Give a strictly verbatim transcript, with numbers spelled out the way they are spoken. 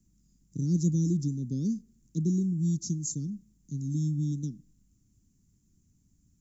Rajabali Jumaboy, Adeline Wee Chin Swan, and Lee Wee Nam.